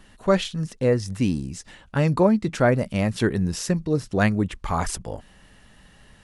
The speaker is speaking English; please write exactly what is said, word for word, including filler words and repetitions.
Questions as these I am going to try to answer in the simplest language possible.